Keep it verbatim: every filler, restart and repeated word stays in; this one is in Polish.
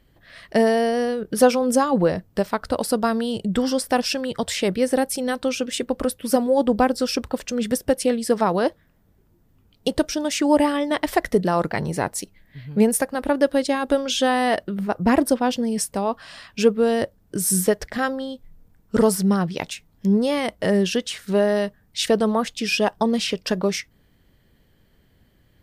zarządzały de facto osobami dużo starszymi od siebie z racji na to, żeby się po prostu za młodu bardzo szybko w czymś wyspecjalizowały i to przynosiło realne efekty dla organizacji. Mhm. Więc tak naprawdę powiedziałabym, że wa- bardzo ważne jest to, żeby z zetkami rozmawiać, nie żyć w świadomości, że one się czegoś